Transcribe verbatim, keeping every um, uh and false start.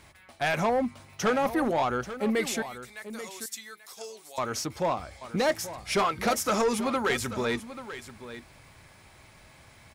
At home, turn off your water and make sure you connect the hose to your cold water supply. Next, Sean cuts the hose with a razor blade.